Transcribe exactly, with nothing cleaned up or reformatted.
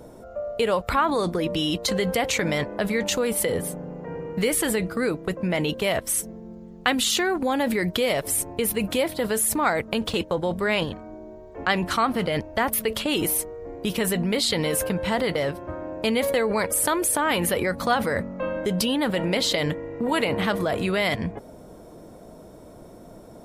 It'll probably be to the detriment of your choices. This is a group with many gifts. I'm sure one of your gifts is the gift of a smart and capable brain. I'm confident that's the case because admission is competitive, and if there weren't some signs that you're clever, the dean of admission wouldn't have let you in.